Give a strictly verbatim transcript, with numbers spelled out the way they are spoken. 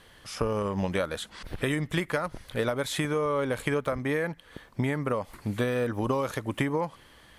mundiales. Ello implica el haber sido elegido también miembro del Buró Ejecutivo